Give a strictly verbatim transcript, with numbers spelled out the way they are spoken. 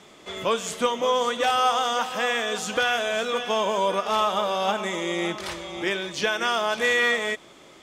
فزتم يا حزب القرآن بالجنان